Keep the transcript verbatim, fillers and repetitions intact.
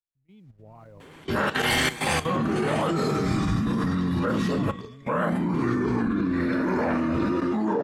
Meanwhile,